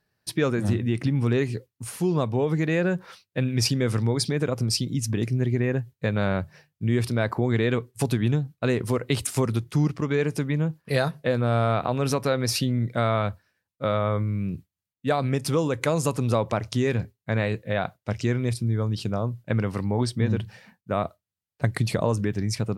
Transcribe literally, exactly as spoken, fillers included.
speelde, ja. die, die klim volledig full naar boven gereden. En misschien met vermogensmeter had hij misschien iets brekender gereden. En uh, nu heeft hij mij gewoon gereden voor te winnen. Allee, voor echt voor de Tour proberen te winnen. Ja. En uh, anders had hij misschien... Uh, um, ja, met wel de kans dat hem zou parkeren. En hij, ja, parkeren heeft hij nu wel niet gedaan. En met een vermogensmeter, mm. dat, dan kun je alles beter inschatten.